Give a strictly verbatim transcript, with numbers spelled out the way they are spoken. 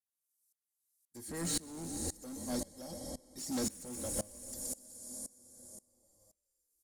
The first rule, don't fight that, is let's talk about